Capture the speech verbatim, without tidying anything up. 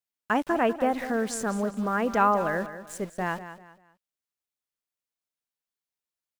I thought I'd get her some with my dollar, said Beth.